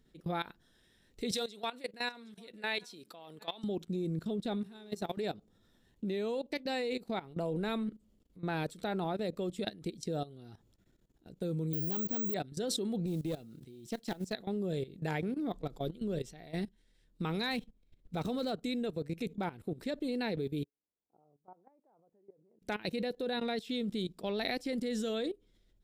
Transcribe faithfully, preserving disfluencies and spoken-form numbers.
Minh họa. Thị trường chứng khoán Việt Nam hiện nay chỉ còn có một nghìn không trăm hai mươi sáu điểm. Nếu cách đây khoảng đầu năm mà chúng ta nói về câu chuyện thị trường từ một nghìn năm trăm điểm rớt xuống một nghìn điểm thì chắc chắn sẽ có người đánh hoặc là có những người sẽ mắng ngay và không bao giờ tin được vào cái kịch bản khủng khiếp như thế này. Bởi vì và ngay cả vào thời điểm hiện tại khi tôi đang livestream thì có lẽ trên thế giới